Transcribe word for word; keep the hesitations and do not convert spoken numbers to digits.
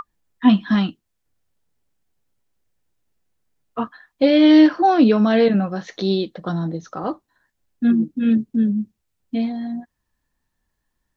はいはい。あ、えー、本読まれるのが好きとかなんですか？うん、うん、うん。えー、